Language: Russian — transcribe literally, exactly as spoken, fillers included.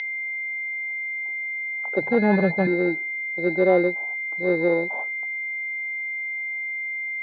Каким образом вы выбирали свой голос?